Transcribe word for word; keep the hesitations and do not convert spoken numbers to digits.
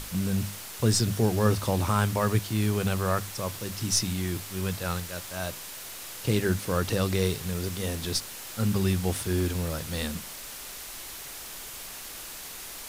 and then a place in Fort Worth called Heim Barbecue. Whenever Arkansas played T C U, we went down and got that catered for our tailgate, and it was, again, just unbelievable food, and we're like, man,